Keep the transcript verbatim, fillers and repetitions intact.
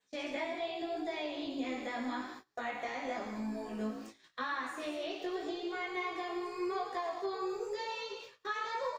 చెదరెను దైన్యదమ పటలమ్ములు ఆ సేతు హిమనగం ఒక పొంగై హనము